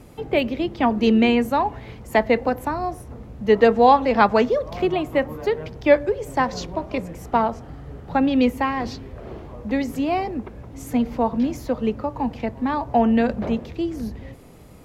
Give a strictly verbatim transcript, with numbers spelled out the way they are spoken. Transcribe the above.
Intégrés qui ont des maisons, ça fait pas de sens de devoir les renvoyer ou de créer de l'incertitude puis qu'eux, ils ne sachent pas qu'est-ce qui se passe. Premier message. Deuxième, s'informer sur les cas concrètement. On a des crises